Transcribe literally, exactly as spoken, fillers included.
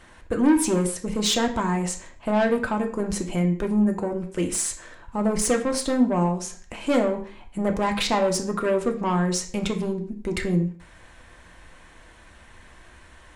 But Lynceus, with his sharp eyes, had already caught a glimpse of him bringing the golden fleece, although several stone walls, a hill, and the black shadows of the grove of Mars intervened between.